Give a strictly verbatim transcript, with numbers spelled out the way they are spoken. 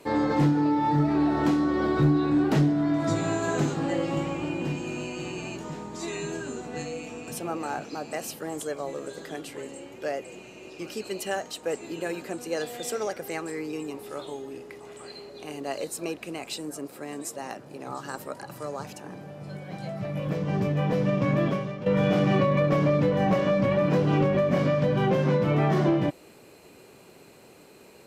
Some of my, my best friends live all over the country, but you keep in touch, but you know you come together for sort of like a family reunion for a whole week. And uh, it's made connections and friends that, you know, I'll have for, for a lifetime.